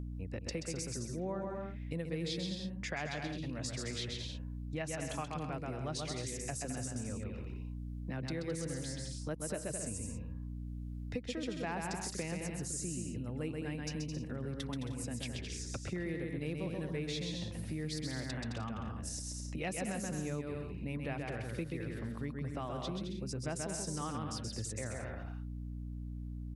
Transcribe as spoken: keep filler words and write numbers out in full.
that takes us through war, innovation, tragedy, and restoration. Yes, I'm talking about the illustrious S M S Niobe. Now, dear listeners, let's set the scene. Picture the vast expanse of the sea in the late nineteenth and early twentieth centuries, a period of naval innovation and fierce maritime dominance. The S M S Niobe, named after a figure from Greek mythology, was a vessel synonymous with this era.